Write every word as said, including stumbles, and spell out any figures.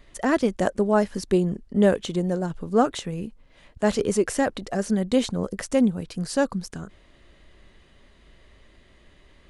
It's added that the wife has been nurtured in the lap of luxury, that it is accepted as an additional extenuating circumstance.